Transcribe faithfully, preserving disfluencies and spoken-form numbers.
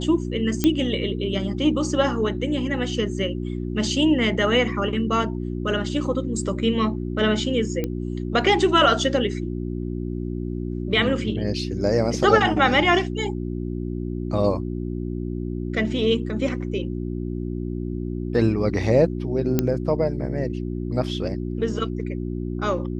هتشوف النسيج اللي يعني هتيجي تبص بقى هو الدنيا هنا ماشيه ازاي، ماشيين دوائر حوالين بعض ولا ماشيين خطوط مستقيمه ولا ماشيين ازاي. بعد كده نشوف بقى الانشطه اللي فيه بيعملوا فيه ايه. ماشي، اللي هي الطابع مثلا المعماري عرفناه، اه كان فيه ايه؟ كان فيه حاجتين الواجهات والطابع المعماري نفسه يعني. بالظبط كده. اه